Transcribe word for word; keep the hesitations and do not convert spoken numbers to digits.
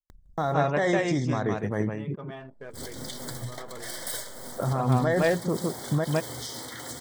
हाँ हाँ, रट्टा रट्टा एक एक चीज चीज मारे थे मारे थे भाई। भाई। एक मैन पे, राइट, बराबर है। हाँ हाँ मैं मैं तो, तो मैं